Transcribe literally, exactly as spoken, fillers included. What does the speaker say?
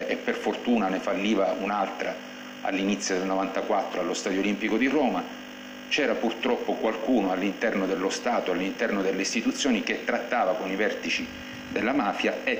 e per fortuna ne falliva un'altra all'inizio del novantaquattro allo Stadio Olimpico di Roma. C'era purtroppo qualcuno all'interno dello Stato, all'interno delle istituzioni, che trattava con i vertici della mafia e